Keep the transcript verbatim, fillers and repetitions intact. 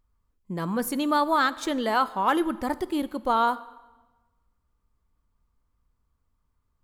நம்ம சினிமாவும் ஆக்ஷன்ல ஹாலிவுட் தரத்துக்கு இருக்குப்பா.